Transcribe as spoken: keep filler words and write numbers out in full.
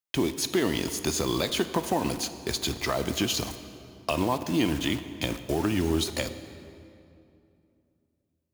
To experience this electric performance is to drive it yourself. Unlock the energy and order yours at